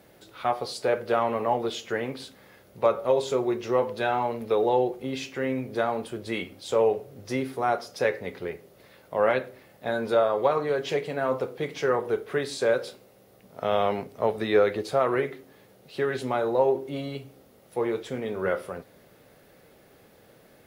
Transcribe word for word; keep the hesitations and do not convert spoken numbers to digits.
half a step down on all the strings, but also we drop down the low E string down to D, so D flat technically. Alright, and uh, while you are checking out the picture of the preset um, of the uh, guitar rig, here is my low E for your tuning reference.